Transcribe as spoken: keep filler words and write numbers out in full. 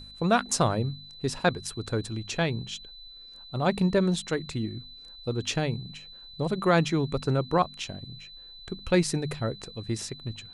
From that time, his habits were totally changed, and I can demonstrate to you that a change, not a gradual but an abrupt change, took place in the character of his signature.